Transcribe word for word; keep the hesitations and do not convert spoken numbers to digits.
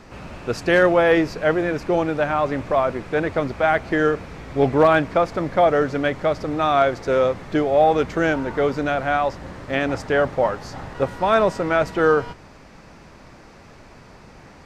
the stairways, everything that's going into the housing project. Then it comes back here. We'll grind custom cutters and make custom knives to do all the trim that goes in that house and the stair parts. The final semester